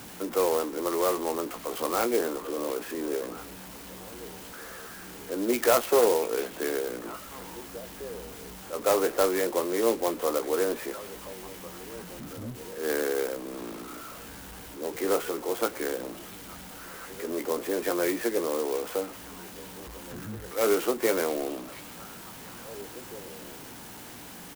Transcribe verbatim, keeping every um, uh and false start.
En primer lugar, momentos personales en los que uno decide. En mi caso, este, tratar de estar bien conmigo en cuanto a la coherencia. Eh, no quiero hacer cosas que, que mi conciencia me dice que no debo hacer. Claro, eso tiene un...